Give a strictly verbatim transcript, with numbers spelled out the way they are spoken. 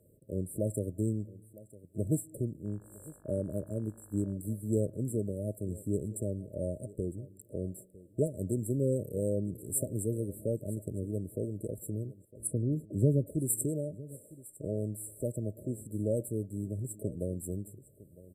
und vielleicht auch den noch nicht Kunden ähm, einen Einblick geben, wie wir unsere Beratung hier intern äh, abbilden. Und ja, in dem Sinne, ähm, es hat mich sehr, sehr gefreut, Annika mal wieder eine Folge mit dir aufzunehmen. Sehr, sehr cooles Thema und vielleicht auch mal cool für die Leute, die noch nicht Kunden bei uns sind,